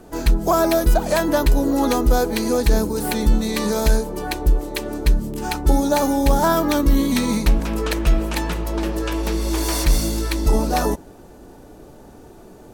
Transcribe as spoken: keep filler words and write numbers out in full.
Walo tayanda kumulomba biyoja kusini Ula huwa mami Ula